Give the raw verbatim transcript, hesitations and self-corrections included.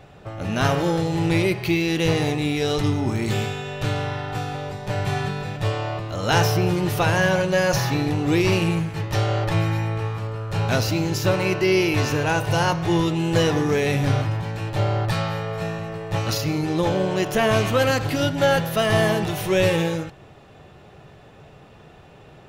and I won't make it any other way. Well, I seen fire and I seen rain, I seen sunny days that I thought would never end. I seen lonely times when I could not find a friend.